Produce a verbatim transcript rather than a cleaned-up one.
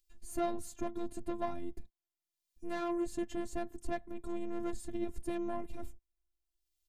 cells struggle to divide. Now researchers at the Technical University of Denmark have